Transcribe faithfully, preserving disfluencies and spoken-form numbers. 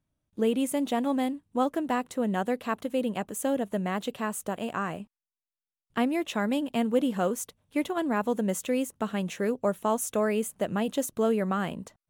Ladies and gentlemen, welcome back to another captivating episode of the Magicast dot A I. I'm your charming and witty host, here to unravel the mysteries behind true or false stories that might just blow your mind.